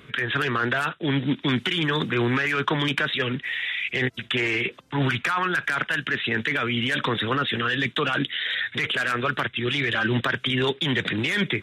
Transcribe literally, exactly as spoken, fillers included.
La prensa me manda un, un trino de un medio de comunicación en el que publicaban la carta del presidente Gaviria al Consejo Nacional Electoral declarando al Partido Liberal un partido independiente.